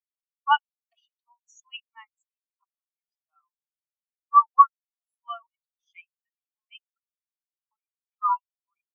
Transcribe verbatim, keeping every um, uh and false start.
But, as she told Slate magazine a couple of years ago, your work will flow into the shape that people make of it before you can try to break it.